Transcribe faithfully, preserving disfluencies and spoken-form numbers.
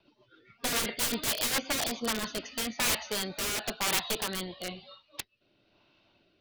La vertiente S es la más extensa y accidentada topográficamente.